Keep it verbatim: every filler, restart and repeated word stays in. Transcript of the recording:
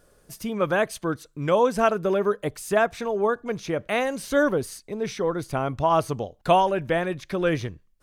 This team of experts knows how to deliver exceptional workmanship and service in the shortest time possible. Call Advantage Collision